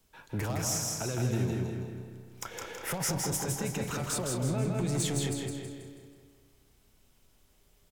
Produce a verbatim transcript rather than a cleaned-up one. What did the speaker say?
grâce à la vidéo. Force est de constater qu'être absent est mal positionné.